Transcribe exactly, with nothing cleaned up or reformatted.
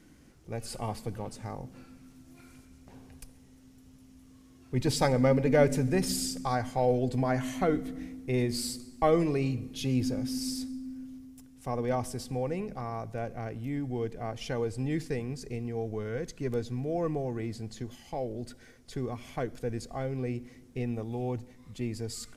Let's ask for God's help. We just sang a moment ago, to this I hold, my hope is only Jesus. Father, we ask this morning uh, that uh, you would uh, show us new things in your word, give us more and more reason to hold to a hope that is only in the Lord Jesus